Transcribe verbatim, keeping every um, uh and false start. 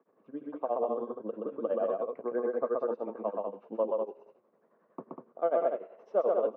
three-column liquid layout. We're going to cover something called flow. All right, so